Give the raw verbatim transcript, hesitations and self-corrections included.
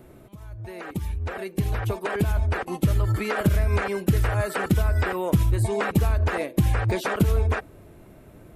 Derritiendo chocolate, escuchando pide Remy, un que sabe soltarte vos, desubicaste, que yo reo